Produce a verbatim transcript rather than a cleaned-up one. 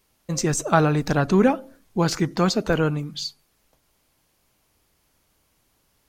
Referències a la literatura o escriptors heterònims.